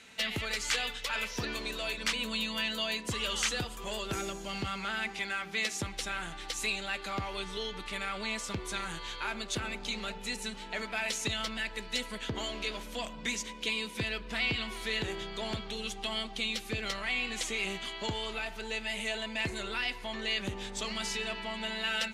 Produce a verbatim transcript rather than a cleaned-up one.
And for theyself, how the fuck gon' be loyal to me when you ain't loyal to yourself? Whole lot up on my mind, can I vent sometime? Seem like I always lose, but can I win sometime? I've been trying to keep my distance, everybody say I'm acting different. I don't give a fuck, bitch, can you feel the pain I'm feeling? Going through the storm, can you feel the rain that's hitting? Whole life of living hell, imagine the life I'm living. So much shit up on the line.